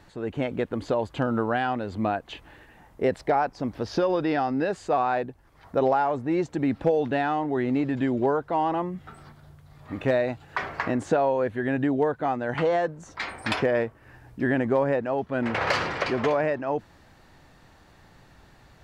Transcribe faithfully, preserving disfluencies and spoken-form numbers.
so they can't get themselves turned around as much. It's got some facility on this side that allows these to be pulled down where you need to do work on them, okay? And so if you're going to do work on their heads, okay, you're going to go ahead and open, you'll go ahead and open